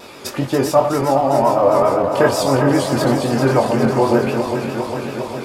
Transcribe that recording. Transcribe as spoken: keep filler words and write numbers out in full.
Expliquer simplement euh, quels sont les muscles qui sont utilisés lors d'une pause à pied.